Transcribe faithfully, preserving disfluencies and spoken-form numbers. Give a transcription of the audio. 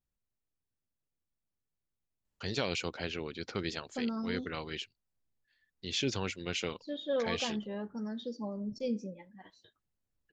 很小的时候开始我就特别想飞，我也可能不知道为什么。你是从什么时候就是我开始的？感觉可能是从近几年开始，